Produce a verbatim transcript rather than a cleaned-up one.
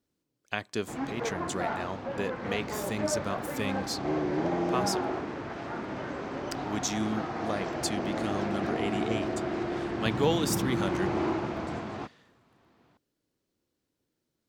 active patrons right now that make Things About Things possible. Would you like to become number eighty-eight? My goal is three hundred.